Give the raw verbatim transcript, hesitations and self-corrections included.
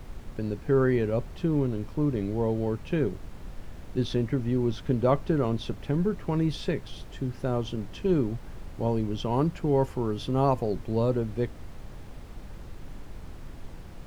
in the period up to and including World War Two. This interview was conducted on September twenty-sixth, two thousand two, while he was on tour for his novel Blood of Victims.